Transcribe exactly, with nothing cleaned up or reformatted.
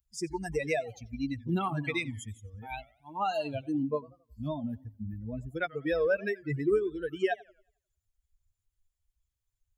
se pongan de aliados, chiquilines. No, no, no queremos eso. ¿eh? Vamos a divertirnos un poco. No, no es tremendo. Bueno, si fuera apropiado verle, desde luego que lo haría.